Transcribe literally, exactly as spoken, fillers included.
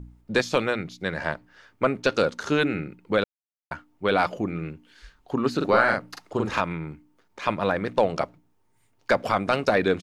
dissonance เนี่ยนะฮะมันจะเกิดขึ้นเวลาเวลาคุณคุณรู้สึกว่าคุณทำทำอะไรไม่ตรงกับกับความตั้งใจเดิม